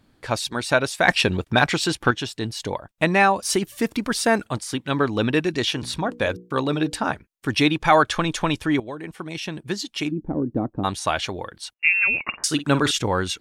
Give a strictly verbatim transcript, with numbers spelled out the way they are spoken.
customer satisfaction with mattresses purchased in-store. And now, save fifty percent on Sleep Number limited edition smart bed for a limited time. For J D Power twenty twenty-three award information, visit j d power dot com slash awards. Sleep Number stores